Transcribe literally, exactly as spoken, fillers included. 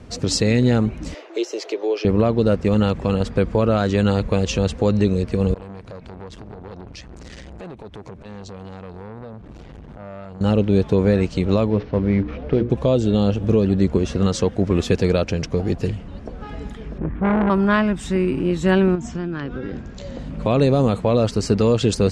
Vaskrsenja, istinski Božje blagodati, ona koja nas preporađa, ona koja će nas podignuti ono vrijeme kao to Gospod Bog odluči. Veliko to ukrpljenje za narod ovdje. Narodu je to veliki blagoslov i to i pokazuje naš broj ljudi koji su danas okupili u Svetoj Gračaničkoj obitelji. Hvala vam najlepše i želim vam sve najbolje. Hvala i vama, hvala što ste došli, što